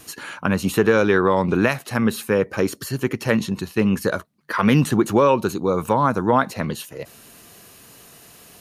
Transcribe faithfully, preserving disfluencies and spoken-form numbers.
And as you said earlier on, the left hemisphere pays specific attention to things that have come into its world, as it were, via the right hemisphere.